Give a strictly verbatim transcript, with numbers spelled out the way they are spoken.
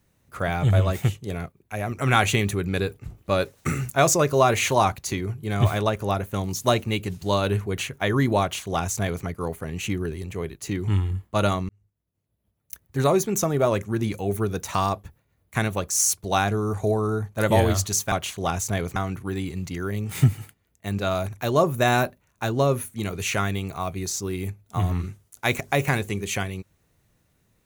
crap. Mm-hmm. I like, you know, I, I'm, I'm not ashamed to admit it, but I also like a lot of schlock too. You know, I like a lot of films like Naked Blood, which I rewatched last night with my girlfriend, and she really enjoyed it too. Mm-hmm. But um, there's always been something about like really over the top kind of like splatter horror that I've yeah. always just watched last night with found really endearing. And uh, I love that. I love, you know, The Shining, obviously. Um, mm-hmm. I, I kind of think The Shining